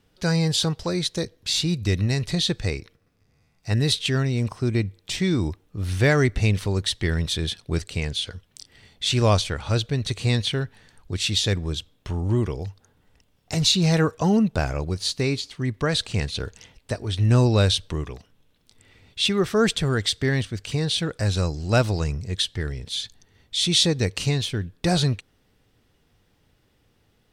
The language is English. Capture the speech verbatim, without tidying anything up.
Diane someplace that she didn't anticipate. And this journey included two very painful experiences with cancer. She lost her husband to cancer, which she said was brutal, and she had her own battle with stage three breast cancer that was no less brutal. She refers to her experience with cancer as a leveling experience. She said that cancer doesn't